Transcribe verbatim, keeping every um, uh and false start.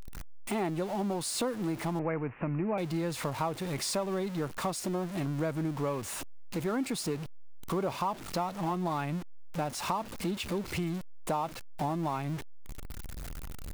And you'll almost certainly come away with some new ideas for how to accelerate your customer and revenue growth. If you're interested, go to hop dot online. That's hop, H O P dot online.